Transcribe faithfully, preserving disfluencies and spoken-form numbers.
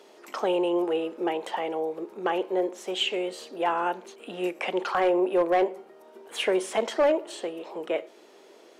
Cleaning, we maintain all the maintenance issues, yards. You can claim your rent through Centrelink, so you can get